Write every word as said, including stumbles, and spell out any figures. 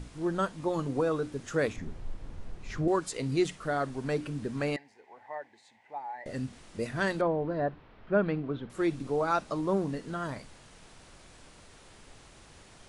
were not going well at the Treasury. Schwartz and his crowd were making demands that were hard to supply, and behind all that, Fleming was afraid to go out alone at night.